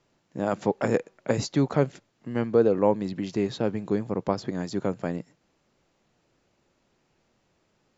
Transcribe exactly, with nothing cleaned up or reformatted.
ya for I I still can't remember the lor-mee's which day so I've been going for the past week and I still can't find it